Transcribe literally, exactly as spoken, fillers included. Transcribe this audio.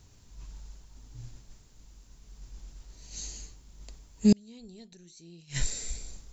у меня нет друзей